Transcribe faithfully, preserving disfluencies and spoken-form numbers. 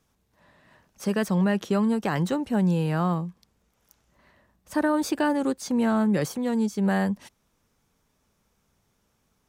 제가 정말 기억력이 안 좋은 편이에요. 살아온 시간으로 치면 몇십 년이지만